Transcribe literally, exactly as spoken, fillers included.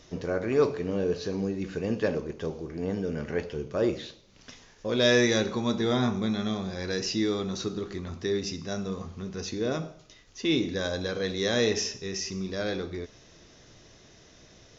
Entre Ríos, que no debe ser muy diferente a lo que está ocurriendo en el resto del país. Hola Edgar, ¿cómo te va? Bueno, no, agradecido a nosotros que nos esté visitando nuestra ciudad. Sí, la, la realidad es, es similar a lo que